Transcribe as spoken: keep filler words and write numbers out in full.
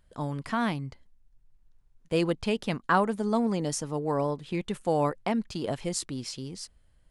own kind. They would take him out of the loneliness of a world heretofore empty of his species,